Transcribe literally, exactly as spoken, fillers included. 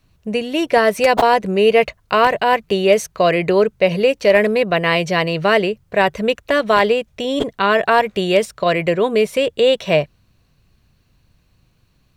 Delhi Ghaziabad Meerut are R T S corridor पहले चरण में बनाए जाने वाले प्राथमिकता वाले तीन आर आर टी एस कॉरिडोरों में से एक है।